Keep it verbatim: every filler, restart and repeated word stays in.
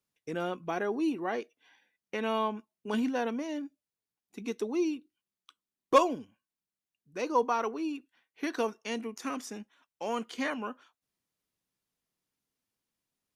and uh, buy their weed, right? And um, when he let them in to get the weed, boom, they go buy the weed. Here comes Andrew Thompson on camera